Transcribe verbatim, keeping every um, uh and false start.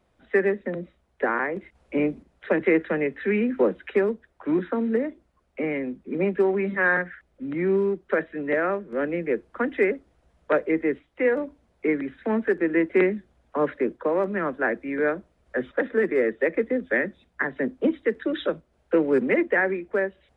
citizens died. In twenty twenty-three was killed gruesomely. And even though we have new personnel running the country, but it is still a responsibility of the government of Liberia, especially the executive branch, as an institution. So we make that request